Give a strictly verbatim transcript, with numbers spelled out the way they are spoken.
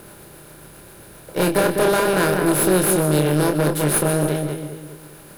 Ị gatụla na ụsọ osimiri n'ụbọchị Sọnde?